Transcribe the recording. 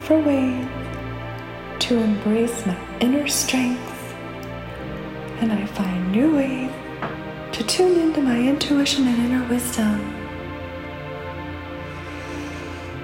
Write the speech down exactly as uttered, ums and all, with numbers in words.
for ways to embrace my inner strength, and I find new ways to tune into my intuition and inner wisdom.